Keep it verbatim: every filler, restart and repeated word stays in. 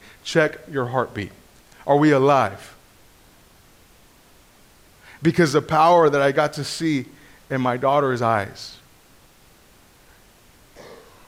Check your heartbeat. Are we alive? Because the power that I got to see in my daughter's eyes